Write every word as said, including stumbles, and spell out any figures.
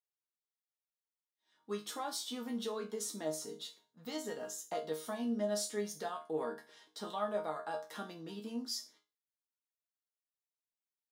We trust you've enjoyed this message. Visit us at Dufresne Ministries dot org to learn of our upcoming meetings